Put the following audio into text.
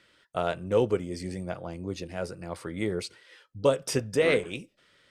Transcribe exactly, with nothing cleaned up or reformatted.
Uh, nobody is using that language and hasn't now for years. But today,